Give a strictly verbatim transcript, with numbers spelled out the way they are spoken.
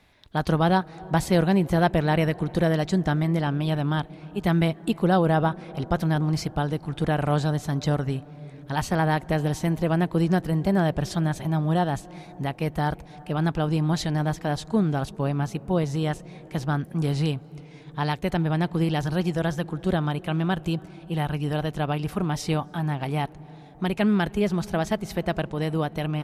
La trobada va ser organitzada per l'àrea de cultura de l'Ajuntament de l'Ametlla de Mar i també hi col·laborava el Patronat Municipal de Cultura Rosa de Sant Jordi. A la sala d'actes del centre van acudir una trentena de persones enamorades d'aquest art que van aplaudir emocionades cadascun dels poemes i poesies que es van llegir. A l'acte també van acudir les regidores de Cultura Mari Carme Martí i la regidora de Treball i Formació Anna Gallat. Mari Carme Martí es mostrava satisfeta per poder dur a terme